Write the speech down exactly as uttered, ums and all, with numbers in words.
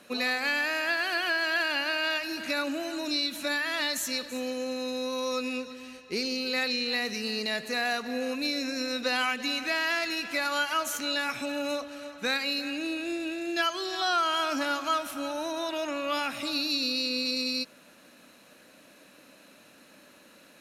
أولئك هم الفاسقون إلا الذين تابوا من بعد ذلك وأصلحوا فإن الله غفور رحيم.